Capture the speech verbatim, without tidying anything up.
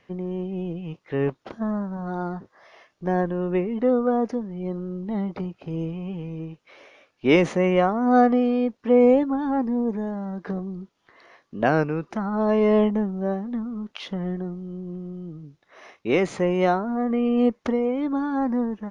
నీ కృప నన్ను విడువదు ఎన్నటికీ. యేసయ్యా నీ ప్రేమానురాగం నన్ను తాయను అనుక్షణం. యేసయ్యా నీ ప్రేమానురాగం